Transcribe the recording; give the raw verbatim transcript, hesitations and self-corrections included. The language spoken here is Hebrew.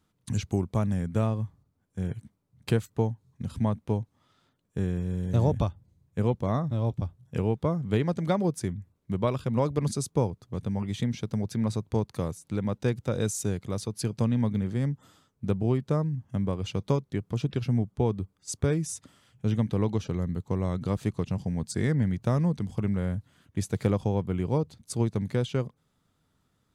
יש פה אולפן נהדר, אה, כיף פה, נחמד פה. אה, אירופה. אירופה, אה? אירופה. אירופה, ואם אתם גם רוצים, ובא לכם לא רק בנושא ספורט, ואתם מרגישים שאתם רוצים לעשות פודקאסט, למתג את העסק, לעשות סרטונים מגניבים, דברו איתם, הם ברשתות, פשוט תרשמו פוד ספייס, יש גם את הלוגו שלהם בכל הגרפיקות שאנחנו מוציאים, הם איתנו, אתם יכולים להסתכל אחורה ולראות, צרו איתם קשר.